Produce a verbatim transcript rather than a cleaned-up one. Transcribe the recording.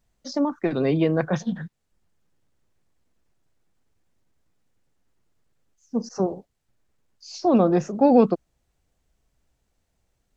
してますけどね、家の中で。そうそう。そうなんです。午後と、